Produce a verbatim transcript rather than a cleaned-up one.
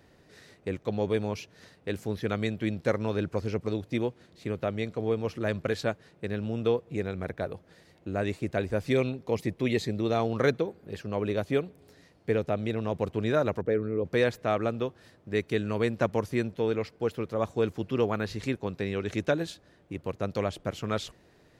el cómo vemos el funcionamiento interno del proceso productivo, sino también cómo vemos la empresa en el mundo y en el mercado. La digitalización constituye sin duda un reto, es una obligación, pero también una oportunidad. La propia Unión Europea está hablando de que el noventa por ciento de los puestos de trabajo del futuro van a exigir contenidos digitales y, por tanto, las personas